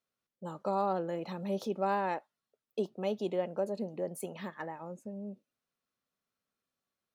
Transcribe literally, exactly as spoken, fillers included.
แล้วก็เลยทำให้คิดว่า อีกไม่กี่เดือนก็จะถึงเดือนสิงหาแล้ว ซึ่ง